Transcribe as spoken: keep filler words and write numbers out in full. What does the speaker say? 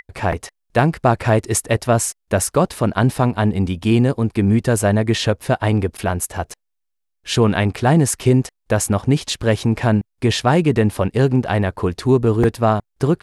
Dankbarkeit. Dankbarkeit ist etwas, das Gott von Anfang an in die Gene und Gemüter seiner Geschöpfe eingepflanzt hat. Schon ein kleines Kind, das noch nicht sprechen kann, geschweige denn von irgendeiner Kultur berührt war, drückt